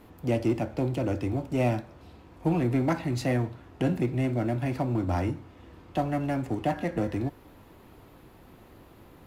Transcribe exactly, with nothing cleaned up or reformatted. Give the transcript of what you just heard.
và chỉ tập trung cho đội tuyển quốc gia. Huấn luyện viên Park Hang-seo đến Việt Nam vào năm hai không một bảy. Trong năm năm phụ trách các đội tuyển quốc